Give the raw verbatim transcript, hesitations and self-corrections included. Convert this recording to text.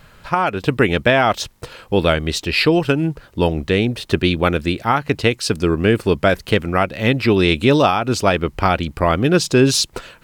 harder to bring about. Although Mister Shorten, long deemed to be one of the architects of the removal of both Kevin Rudd and Julia Gillard as Labor Party Prime Ministers,